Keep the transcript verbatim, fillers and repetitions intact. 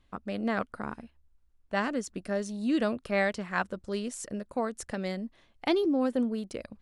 made an outcry. That is because you don't care to have the police and the courts come in any more than we do.